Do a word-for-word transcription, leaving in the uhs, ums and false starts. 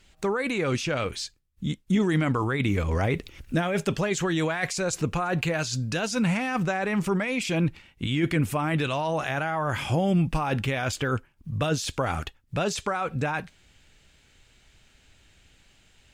the radio shows. Y- you remember radio, right? Now, if the place where you access the podcast doesn't have that information, you can find it all at our home podcaster, Buzzsprout. Buzzsprout dot com.